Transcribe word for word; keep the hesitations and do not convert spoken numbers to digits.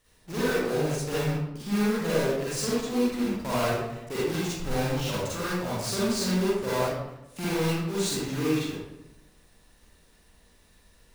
Then here that essentially implied that each poem shall turn on some single thought, feeling, or situation.